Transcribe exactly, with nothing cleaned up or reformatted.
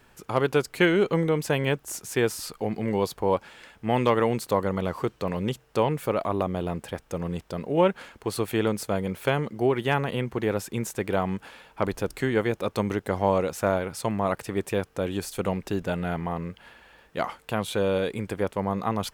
Habitat Q, ungdomshänget, ses om omgås på måndagar och onsdagar mellan sjutton och nitton för alla mellan tretton och nitton år på Sofielundsvägen fem. Går gärna in på deras Instagram Habitat Q. Jag vet att de brukar ha så här sommaraktiviteter just för de tider när man ja, kanske inte vet vad man annars